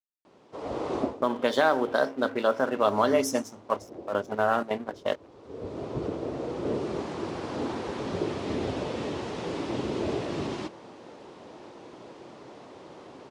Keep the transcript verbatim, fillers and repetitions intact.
Com que ja ha botat, la pilota arriba molla i sense força, però generalment baixeta.